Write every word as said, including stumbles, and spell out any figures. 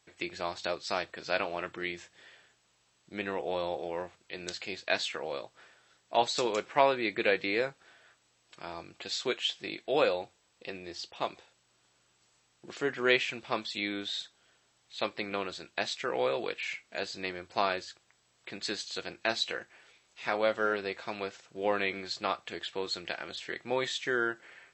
the exhaust outside, because I don't want to breathe mineral oil, or in this case ester oil. Also, it would probably be a good idea um, to switch the oil in this pump. Refrigeration pumps use something known as an ester oil, which, as the name implies, consists of an ester. However, they come with warnings not to expose them to atmospheric moisture,